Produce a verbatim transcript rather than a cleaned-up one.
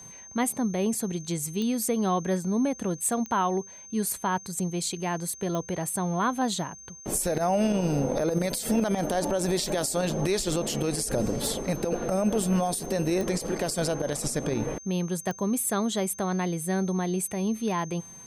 mas também sobre desvios em obras no metrô de São Paulo e os fatos investigados pela Operação Lava Jato. Serão elementos fundamentais para as investigações destes outros dois escândalos. Então, ambos, no nosso entender, têm explicações a dar a essa C P I. Membros da comissão já estão analisando uma lista enviada em